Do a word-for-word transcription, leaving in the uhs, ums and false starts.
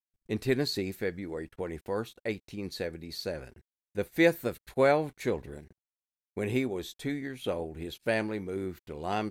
in Tennessee, February twenty-first, eighteen seventy-seven. The fifth of twelve children. When he was two years old, his family moved to Lime